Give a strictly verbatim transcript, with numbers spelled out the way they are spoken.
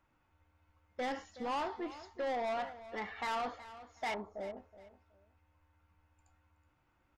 There is a small food store and a health center.